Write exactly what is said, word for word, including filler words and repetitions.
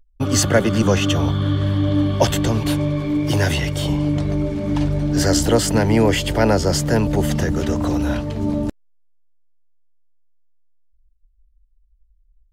i sprawiedliwością, odtąd i na wieki. Zazdrosna miłość Pana zastępów tego dokona.